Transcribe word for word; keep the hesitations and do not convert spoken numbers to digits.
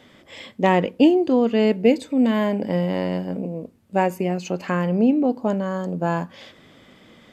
در این دوره بتونن وضعیت رو ترمیم بکنن و